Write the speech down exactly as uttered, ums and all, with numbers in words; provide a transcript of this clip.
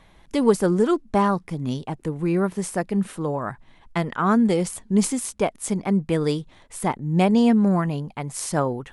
There was a little balcony at the rear of the second floor, and on this Missus Stetson and Billy sat many a morning and sewed.